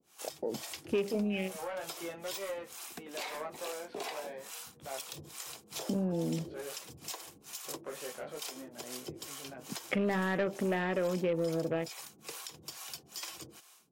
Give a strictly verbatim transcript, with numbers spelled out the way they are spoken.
Qué genial. Bueno, entiendo que si le roban todo eso, pues, claro. Mm. Entonces, pues por si acaso tienen ahí vigilante. Claro, claro, oye, de verdad.